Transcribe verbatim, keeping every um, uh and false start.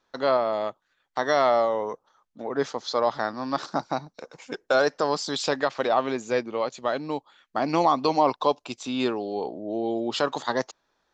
حاجة حاجة مقرفة بصراحة يعني أنا يعني أنت بص بتشجع فريق عامل إزاي دلوقتي، مع إنه مع إنهم عندهم ألقاب كتير و... و... وشاركوا في حاجات